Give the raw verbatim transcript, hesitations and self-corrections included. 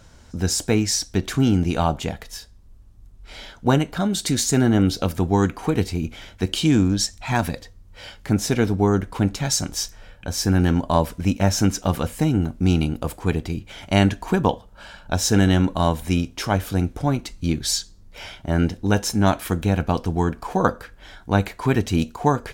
the space between the objects. When it comes to synonyms of the word quiddity, the Q's have it. Consider the word quintessence, a synonym of the essence of a thing meaning of quiddity, and quibble, a synonym of the trifling point use. And let's not forget about the word quirk. Like quiddity, quirk